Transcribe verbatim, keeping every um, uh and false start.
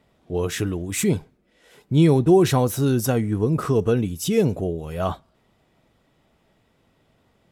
我是鲁迅，你有多少次在语文课本里见过我呀？